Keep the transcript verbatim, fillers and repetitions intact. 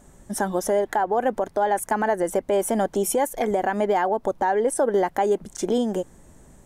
En San José del Cabo reportó a las cámaras de C P S Noticias el derrame de agua potable sobre la calle Pichilingue.